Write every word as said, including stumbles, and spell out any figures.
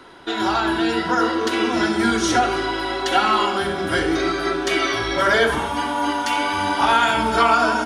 Thy neighbor when you shut down in pain. But if I'm gonna